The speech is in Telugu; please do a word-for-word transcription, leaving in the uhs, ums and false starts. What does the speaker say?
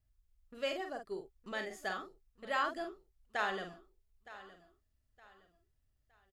వెరవకు మనసా రాగం తాళం.